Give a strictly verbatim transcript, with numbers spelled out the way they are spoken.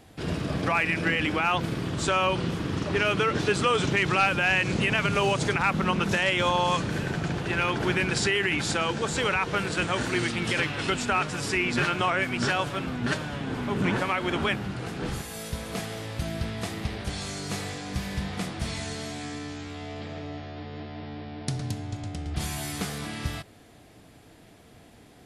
Riding really well. So, you know, there, there's loads of people out there, and you never know what's going to happen on the day or, you know, within the series. So we'll see what happens, and hopefully we can get a, a good start to the season and not hurt myself, and hopefully come out with a win.